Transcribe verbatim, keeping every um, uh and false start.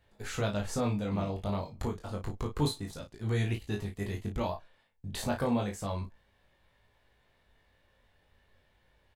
shreddar sönder de här låtarna på, alltså på, på ett positivt sätt. Det var ju riktigt, riktigt, riktigt bra. Snacka om att liksom